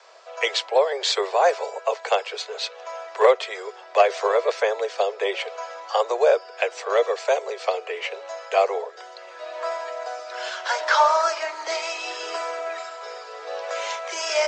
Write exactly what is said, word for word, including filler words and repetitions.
Exploring Survival of Consciousness, brought to you by Forever Family Foundation, on the web at forever family foundation dot org. I call your name.